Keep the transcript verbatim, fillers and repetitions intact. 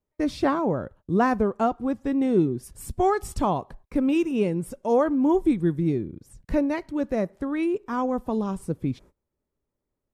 the shower, lather up with the news, sports talk, comedians, or movie reviews. Connect with that three-hour philosophy